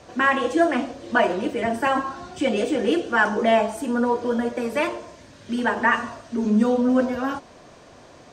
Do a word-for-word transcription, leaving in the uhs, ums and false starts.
ba đĩa trước này, bảy đĩa phía đằng sau, chuyển đĩa chuyển líp và bộ đề Shimano Tourneo tê dét, bi bạc đạn, đùm nhôm luôn nha các bác.